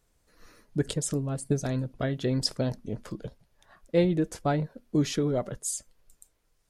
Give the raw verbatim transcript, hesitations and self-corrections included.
The castle was designed by James Franklin Fuller, aided by Ussher Roberts.